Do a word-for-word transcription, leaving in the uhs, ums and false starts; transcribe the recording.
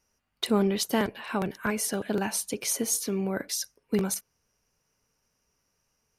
To understand how an isoelastic system works, we must